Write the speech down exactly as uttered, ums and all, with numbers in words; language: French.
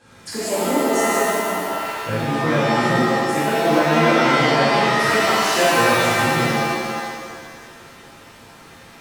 Est-ce que ça dure ou est-ce que ça dure pas? Bah, du coup, là, par exemple, c'est vrai qu'on a eu un débat très partial.